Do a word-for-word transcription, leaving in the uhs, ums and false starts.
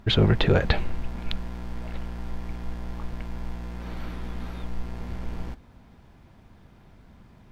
over to it.